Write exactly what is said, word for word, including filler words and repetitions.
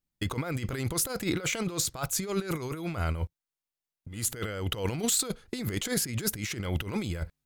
i comandi preimpostati lasciando spazio all'errore umano. mister Autonomous invece si gestisce in autonomia